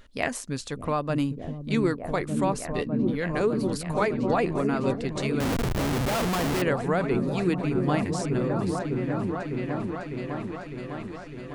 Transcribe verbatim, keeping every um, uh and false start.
Yes, Mister Claw Bunny, you were quite frostbitten. Your nose was quite white when I looked at you, and without my bit of rubbing, you would be minus nose.